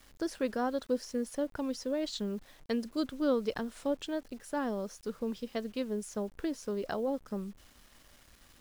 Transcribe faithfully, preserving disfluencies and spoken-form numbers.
Thus regarded with sincere commiseration and goodwill the unfortunate exiles to whom he had given so princely a welcome.